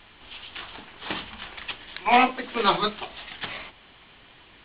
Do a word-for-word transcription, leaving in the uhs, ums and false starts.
Oh, ik ben nog wat.